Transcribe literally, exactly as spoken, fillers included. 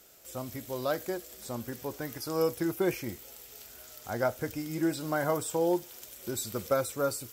Some people like it. Some people think it's a little too fishy. I got picky eaters in my household. This is the best recipe.